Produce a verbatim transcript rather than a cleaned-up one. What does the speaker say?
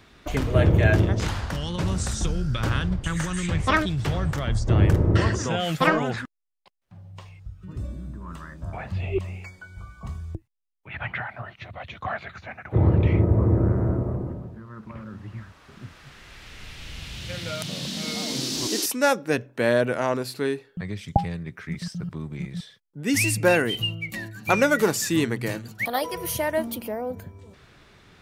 blood cache. All of us so bad, and one of my fucking hard drives died. What sounds terrible. What are you doing right now? I see. We've been trying to reach about your car's extended warranty. It's not that bad, honestly. I guess you can decrease the boobies. This is Barry. I'm never gonna see him again. Can I give a shout out to Gerald?